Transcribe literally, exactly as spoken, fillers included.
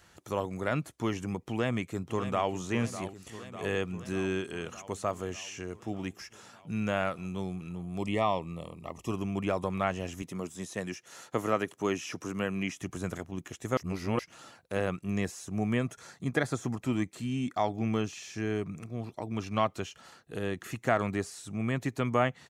Pedrógão Grande, depois de uma polémica em torno da ausência de responsáveis públicos na, no, no memorial, na, na abertura do memorial de homenagem às vítimas dos incêndios. A verdade é que depois o Primeiro-Ministro e o Presidente da República estiveram nos juntos uh, nesse momento. Interessa sobretudo aqui algumas, uh, algumas notas uh, que ficaram desse momento e também